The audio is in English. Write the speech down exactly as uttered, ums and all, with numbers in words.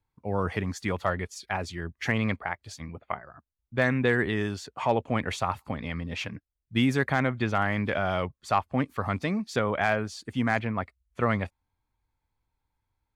or hitting steel targets as you're training and practicing with a firearm. Then there is hollow point or soft point ammunition. These are kind of designed uh, soft point for hunting. So as if you imagine like throwing a